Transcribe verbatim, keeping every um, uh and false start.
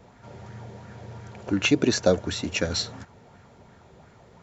включи приставку сейчас